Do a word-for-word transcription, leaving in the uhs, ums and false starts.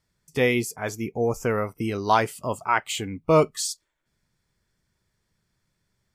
days as the author of the Life of Action books.